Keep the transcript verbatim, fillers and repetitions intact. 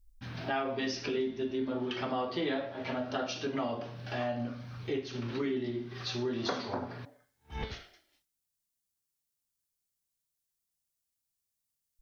Now basically the dimmer will come out here. I can attach the knob and it's really, it's really strong.